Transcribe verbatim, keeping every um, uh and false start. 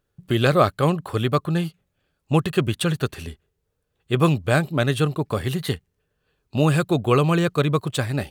ପିଲାର ଆକାଉଣ୍ଟ ଖୋଲିବାକୁ ନେଇ ମୁଁ ଟିକେ ବିଚଳିତ ଥିଲି, ଏବଂ ବ୍ୟାଙ୍କ ମ୍ୟାନେଜରଙ୍କୁ କହିଲି ଯେ ମୁଁ ଏହାକୁ ଗୋଳମାଳିଆ କରିବାକୁ ଚାହେଁ ନାହିଁ।